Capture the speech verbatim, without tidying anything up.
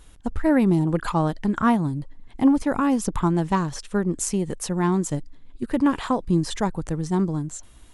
A prairie man would call it an island, and with your eyes upon the vast verdant sea that surrounds it, you could not help being struck with the resemblance.